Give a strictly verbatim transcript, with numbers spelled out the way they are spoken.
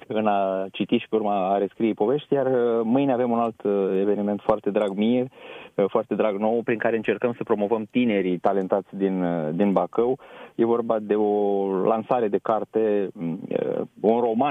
în a citi și pe urma a rescrie povești, iar mâine avem un alt eveniment foarte drag mie, foarte drag nou, prin care încercăm să promovăm tinerii talentați din, din Bacău. E vorba de o lansare de carte, un roman